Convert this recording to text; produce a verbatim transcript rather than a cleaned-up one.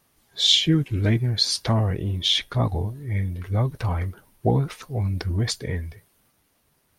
She would later star in "Chicago" and "Ragtime", both on the West End.